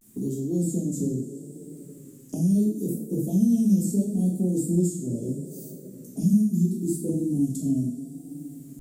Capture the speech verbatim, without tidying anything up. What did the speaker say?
There's a real sense of, I, if, if I have set my course this way, I don't need to be spending my time